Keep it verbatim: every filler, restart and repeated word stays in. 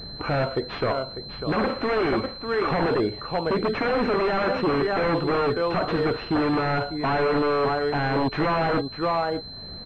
Perfect shot. Perfect shot. Number three, Number three comedy. comedy. He portrays a reality, reality filled with touches of humour, irony, and dry, dry